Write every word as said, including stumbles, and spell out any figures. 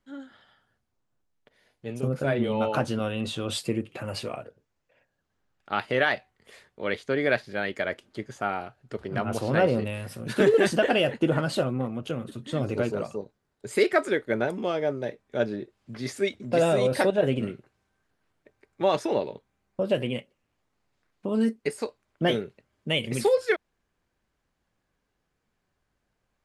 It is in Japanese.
めんそのたどくさいめに今家よ。事の練習をしてるって話はある。あ、偉い。俺一人暮らしじゃないから結局さ、特に何もまあそうしないし。なるよね。その一人暮らしだからやってる話はまあもちろんそっちの方がでそうかいから。そうそう。生活力が何も上がんない。マジ。自炊、自ただ俺掃炊か、除はできない。うん。まあそうなの？掃除はできない。掃除、え、そ、ない。うん。ないね、え、掃無理。除